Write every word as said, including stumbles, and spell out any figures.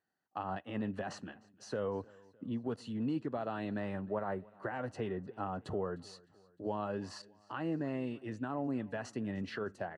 uh, and investment. So you, what's unique about I M A and what I gravitated uh, towards was I M A is not only investing in InsurTech,